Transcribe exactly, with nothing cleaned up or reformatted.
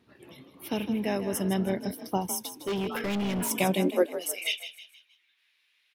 Farenga was a member of Plast, the Ukrainian scouting organization.